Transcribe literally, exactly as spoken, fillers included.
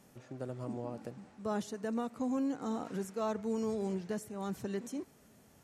دلم هم واتن باشه دما كهون رزقار بونو ونجدسي وان فلتين